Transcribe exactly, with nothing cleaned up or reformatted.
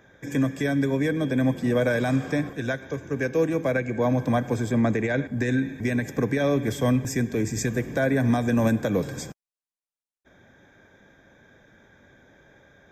que nos quedan de gobierno tenemos que llevar adelante el acto expropiatorio para que podamos tomar posesión material del bien expropiado, que son ciento diecisiete hectáreas, más de noventa lotes.